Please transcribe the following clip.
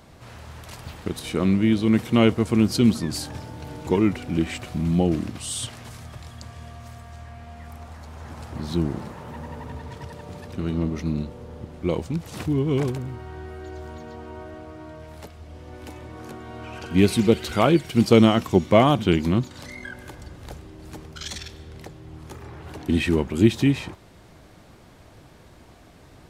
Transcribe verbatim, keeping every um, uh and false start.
Hört sich an wie so eine Kneipe von den Simpsons. Goldlicht Moos. So. Können wir hier mal ein bisschen laufen? Wie er es übertreibt mit seiner Akrobatik, ne? Bin ich überhaupt richtig?